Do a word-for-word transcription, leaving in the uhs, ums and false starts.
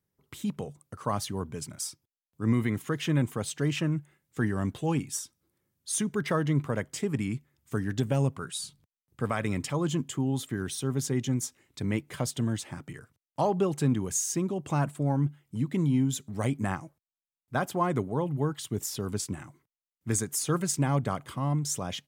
people across your business, removing friction and frustration for your employees, supercharging productivity for your developers, providing intelligent tools for your service agents to make customers happier, all built into a single platform you can use right now. That's why the world works with ServiceNow. Visit servicenow.com slash